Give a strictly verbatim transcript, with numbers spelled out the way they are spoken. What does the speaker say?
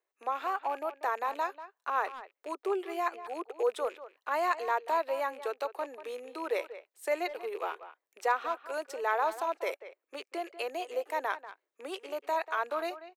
ᱢᱟᱦᱟᱚᱱᱚᱨ ᱛᱟᱱᱟᱞᱟ ᱟᱨ ᱯᱩᱛᱩᱞ ᱨᱮᱭᱟᱜ ᱜᱩᱴ ᱳᱡᱳᱱ ᱟᱭᱟᱜ ᱞᱟᱛᱟᱨ ᱨᱮᱭᱟᱜ ᱡᱚᱛᱚᱠᱷᱚᱱ ᱵᱤᱱᱫᱩ ᱨᱮ ᱥᱮᱞᱮᱫ ᱦᱩᱭᱩᱜᱼᱟ, ᱡᱟᱦᱟᱸ ᱠᱟᱹᱪ ᱞᱟᱲᱟᱣ ᱥᱟᱣᱛᱮ ᱢᱤᱫᱴᱟᱝ ᱮᱱᱮᱪ ᱞᱮᱠᱟᱱᱟᱜ ᱢᱤᱫ ᱞᱮᱛᱟᱲ ᱟᱸᱫᱳᱲᱮ